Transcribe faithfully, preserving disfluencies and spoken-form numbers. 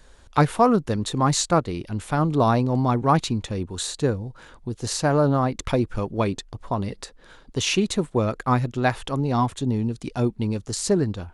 I followed them to my study and found lying on my writing table still, with the selenite paper weight upon it, the sheet of work I had left on the afternoon of the opening of the cylinder.